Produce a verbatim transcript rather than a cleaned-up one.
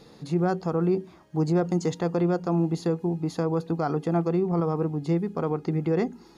बुझा थरोली बुझापी चेष्टा करवा। तो मु विषय को विषय वस्तु को आलोचना करी भल भाव बुझेबी परवर्ती वीडियो रे।